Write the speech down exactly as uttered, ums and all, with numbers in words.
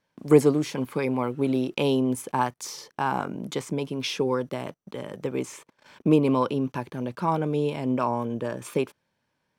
resolution framework really aims at um, just making sure that uh, there is minimal impact on the economy and on the state.